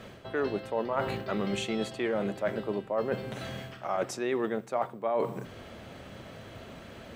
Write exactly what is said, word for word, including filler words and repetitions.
Here with Tormach. I'm a machinist here on the technical department. Uh, today we're going to talk about